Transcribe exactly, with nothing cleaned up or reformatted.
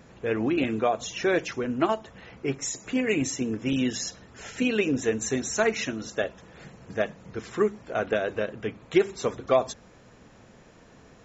that we in God's church, we're not experiencing these feelings and sensations that that the fruit, uh, the, the the gifts of the God's